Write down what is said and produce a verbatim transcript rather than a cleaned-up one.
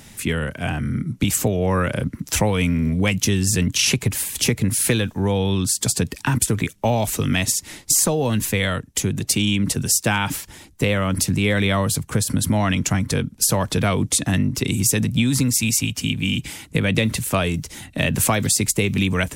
If you're um, before uh, throwing wedges and chicken chicken fillet rolls, just an absolutely awful mess. So unfair to the team, to the staff there until the early hours of Christmas morning trying to sort it out. And he said that using C C T V, they've identified uh, the five or six day, I believe, were at the